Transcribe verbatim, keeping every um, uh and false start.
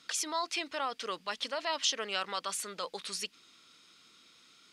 Maksimal temperaturu Bakıda və Abşeron yarımadasında otuz iki